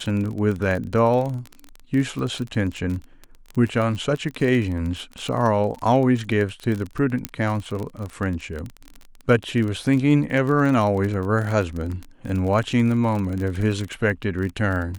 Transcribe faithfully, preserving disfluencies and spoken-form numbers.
listened with that dull, useless attention which on such occasions sorrow always gives to the prudent counsel of friendship. But she was thinking ever and always of her husband, and watching the moment of his expected return.